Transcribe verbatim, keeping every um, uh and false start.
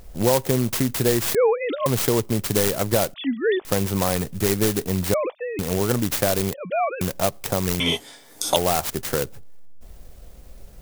Welcome to today's show. On the show with me today, I've got friends of mine, David and John, and we're going to be chatting about an upcoming Alaska trip.